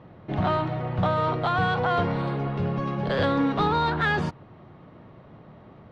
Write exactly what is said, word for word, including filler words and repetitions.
Oh, oh, oh, oh. The more I